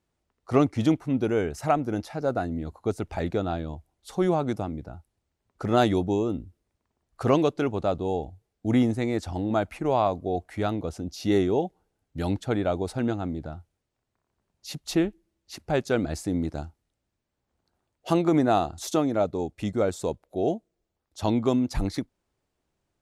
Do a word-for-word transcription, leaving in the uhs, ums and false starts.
그런 귀중품들을 사람들은 찾아다니며 그것을 발견하여 소유하기도 합니다. 그러나 욥은 그런 것들보다도 우리 인생에 정말 필요하고 귀한 것은 지혜요 명철이라고 설명합니다. 십칠, 십팔 절 말씀입니다. 황금이나 수정이라도 비교할 수 없고 정금 장식